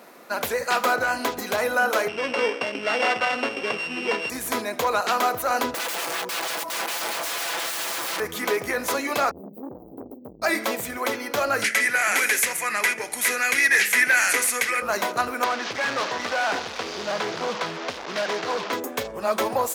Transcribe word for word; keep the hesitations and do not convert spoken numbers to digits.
Nate Abadan, Delilah like Nono and Layaban, Dizzy and Kola Amatan. They kill again, so you not. I can feel when you done, you feel that. When they suffer, now we walk, so now we they feel that. So so blood, now you and we know this kind of leader. Una they go, una they go, una go most.